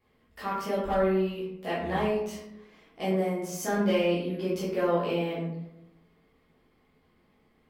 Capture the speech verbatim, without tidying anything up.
cocktail party that night. And then Sunday, you get to go and